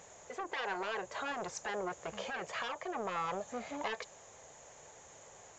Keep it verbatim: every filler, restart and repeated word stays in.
Isn't that a lot of time to spend with the kids? How can a mom mm-hmm. act